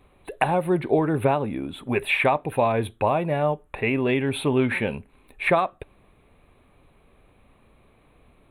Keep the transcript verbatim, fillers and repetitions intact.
average order values with Shopify's Buy Now, Pay Later solution. Shop